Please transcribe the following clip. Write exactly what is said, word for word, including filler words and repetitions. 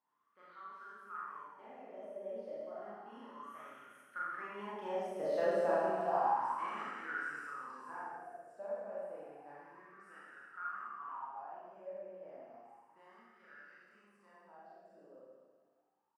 The Whole Foods Market, every destination for unbeatable savings. From premium gifts to show-stopping finds and irresistible desserts. Start by saving thirty-three percent with Prime on all body care and candles. Then get a fifteen stem hot tub tulip.